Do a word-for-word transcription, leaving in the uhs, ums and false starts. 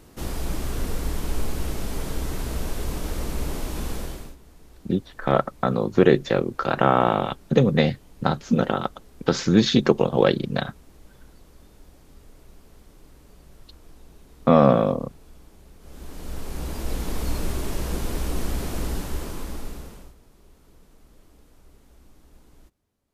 時期か、あの、ずれちゃうから、でもね、夏なら、やっぱ涼しいところの方がいいな。うん。